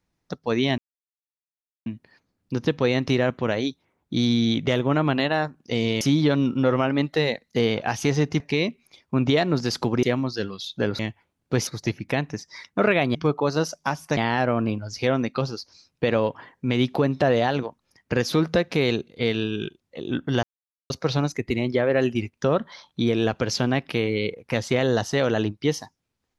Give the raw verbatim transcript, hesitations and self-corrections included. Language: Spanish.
te podían, no te podían tirar por ahí. Y de alguna manera, eh, sí, yo n- normalmente eh, hacía ese tip que un día nos descubríamos de los, de los eh, pues justificantes. Nos regañaron tipo de cosas, hasta regañaron y nos dijeron de cosas, pero me di cuenta de algo. Resulta que el, el, el- las dos personas que tenían llave era el director y el- la persona que, que hacía el aseo, la limpieza.